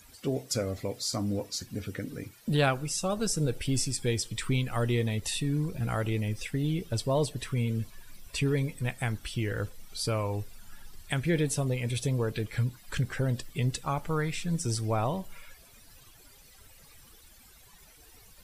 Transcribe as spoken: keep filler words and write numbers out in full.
distort teraflops somewhat significantly. Yeah, we saw this in the P C space between R D N A two and R D N A three, as well as between Turing and Ampere. So Ampere did something interesting where it did con concurrent int operations as well.